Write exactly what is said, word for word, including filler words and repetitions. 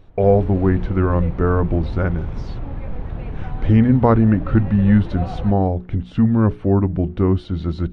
all the way to their unbearable zeniths. Pain embodiment could be used in small, consumer-affordable doses as a